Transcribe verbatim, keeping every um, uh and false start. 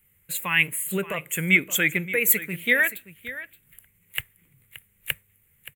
satisfying flip up to mute. So you can basically hear it.